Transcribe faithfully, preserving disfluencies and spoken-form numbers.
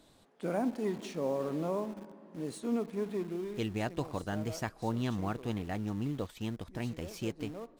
Durante il giorno El beato Jordán de Sajonia, muerto en el año mil doscientos treinta y siete,